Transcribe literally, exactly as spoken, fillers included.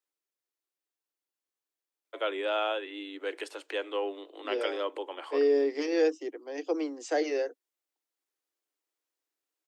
calidad y ver que estás pillando un, una yeah. calidad un poco mejor. Eh, ¿Qué iba a decir? Me dijo mi insider